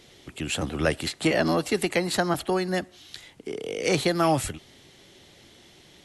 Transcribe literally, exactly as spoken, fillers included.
ο κ. Ανδρουλάκης. Και αναρωτιέται κανείς αν αυτό είναι, έχει ένα όφελο.